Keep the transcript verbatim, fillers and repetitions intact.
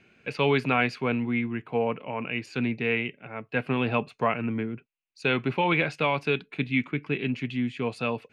It's always nice when we record on a sunny day, uh, definitely helps brighten the mood. So before we get started, could you quickly introduce yourself